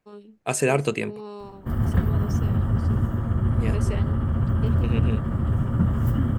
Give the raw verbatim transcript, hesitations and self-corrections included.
Uy, Hace harto hace tiempo. como, hace como doce años, sí. Ya. Trece años. Ujú, ujú.